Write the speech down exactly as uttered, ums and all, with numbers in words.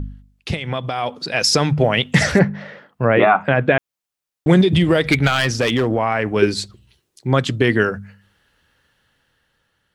came about at some point, right? Yeah. At that, when did you recognize that your why was much bigger?